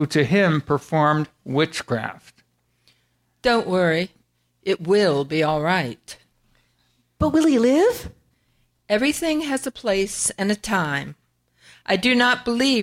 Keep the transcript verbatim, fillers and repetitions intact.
who to him performed witchcraft. Don't worry. It will be all right. But will he live? Everything has a place and a time. I do not believe